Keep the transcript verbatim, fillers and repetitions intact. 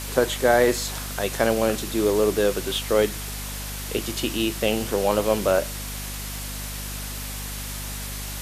touch guys. I kind of wanted to do a little bit of a destroyed A T T E thing for one of them, but